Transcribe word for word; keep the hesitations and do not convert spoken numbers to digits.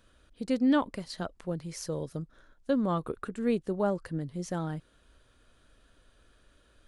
He did not get up when he saw them, though Margaret could read the welcome in his eye.